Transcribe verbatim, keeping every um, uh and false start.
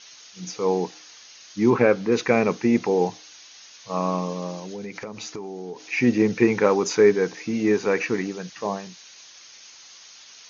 And so you have this kind of people. Uh, when it comes to Xi Jinping, I would say that he is actually even trying